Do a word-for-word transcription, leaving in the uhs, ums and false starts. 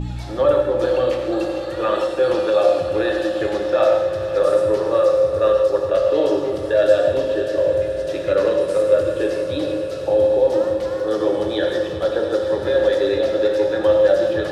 Non è un problema cu transferul de la București în Cemânțar, dar are problema transportatorul de a le aduce sau cei care au luat de a aduce din Hong Kong în România. Deci această problemă e legată de problema de a aduce